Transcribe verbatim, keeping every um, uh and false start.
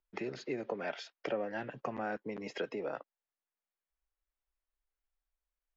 mercantils i de comerç, treballant com a administrativa.